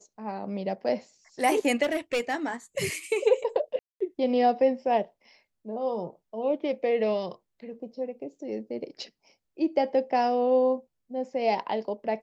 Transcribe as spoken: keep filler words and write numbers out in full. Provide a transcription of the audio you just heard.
Ah, mira, pues, La gente respeta más. ¿quién iba a pensar? No, oye, pero, pero qué chévere que estudies derecho. ¿Y te ha tocado, no sé, algo práctico?